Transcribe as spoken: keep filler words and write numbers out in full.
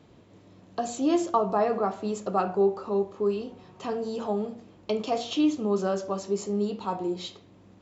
a series of biographies about Goh Koh Pui Tan Yee Hong and Catchick Moses was recently published